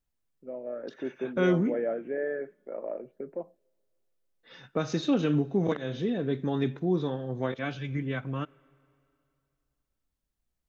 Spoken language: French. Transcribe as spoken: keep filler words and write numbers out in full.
Genre, euh, est-ce que tu aimes Euh, bien oui, voyager, faire, euh, je sais pas. bah, c'est sûr, j'aime beaucoup voyager. Avec mon épouse, on voyage régulièrement.